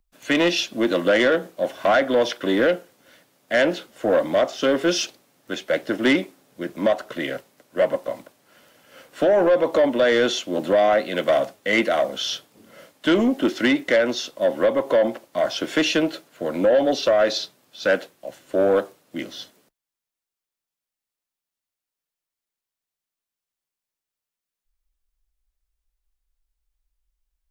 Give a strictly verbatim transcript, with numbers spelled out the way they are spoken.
Finish with a layer of high gloss clear and for a matte surface, respectively, with matte clear rubber comp. Four rubber comp layers will dry in about eight hours. Two to three cans of rubber comp are sufficient for a normal size set of four wheels.